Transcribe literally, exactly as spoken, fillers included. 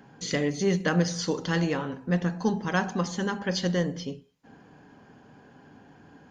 Kisser żieda mis-suq Taljan meta kkumparat mas-sena preċedenti.